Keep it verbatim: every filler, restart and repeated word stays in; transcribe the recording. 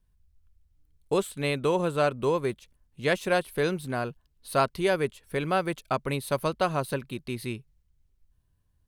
ਉਸ ਨੇ ਦੋ ਹਜ਼ਾਰ ਦੋ ਵਿੱਚ ਯਸ਼ ਰਾਜ ਫਿਲਮਜ਼ ਨਾਲ ਸਾਥੀਆ ਵਿੱਚ ਫਿਲਮਾਂ ਵਿੱਚ ਆਪਣੀ ਸਫਲਤਾ ਹਾਸਲ ਕੀਤੀ ਸੀ।